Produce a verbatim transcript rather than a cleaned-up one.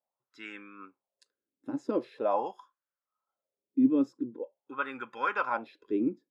dem Wasserschlauch übers Gebä- über den Gebäuderand springt